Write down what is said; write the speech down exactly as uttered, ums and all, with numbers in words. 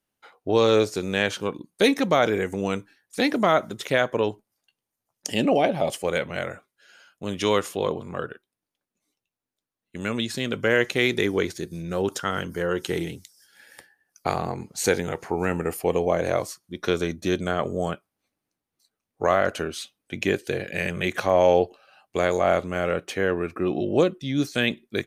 was the national. Think about it, everyone. Think about the Capitol and the White House, for that matter, when George Floyd was murdered. You remember you seen the barricade? They wasted no time barricading, um, setting a perimeter for the White House because they did not want rioters to get there. And they call Black Lives Matter a terrorist group. Well, what do you think the